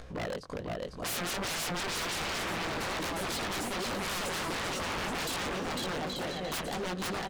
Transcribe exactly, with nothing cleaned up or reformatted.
وارد کنید.